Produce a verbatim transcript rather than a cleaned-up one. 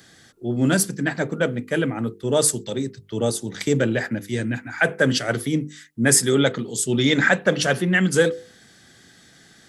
وبمناسبة ان احنا كنا بنتكلم عن التراث وطريقة التراث والخيبة اللي احنا فيها، ان احنا حتى مش عارفين، الناس اللي يقول لك الاصوليين حتى مش عارفين نعمل زي